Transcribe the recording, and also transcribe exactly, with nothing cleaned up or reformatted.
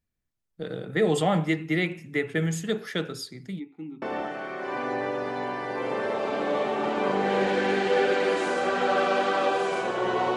Eee, ve o zaman di direkt deprem üssü de Kuşadası'ydı, yakındı da.